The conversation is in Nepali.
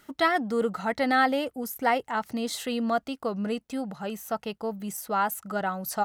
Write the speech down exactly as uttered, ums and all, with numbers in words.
एउटा दुर्घटनाले उसलाई आफ्नी श्रीमतीको मृत्यु भइसकेको विश्वास गराउँछ।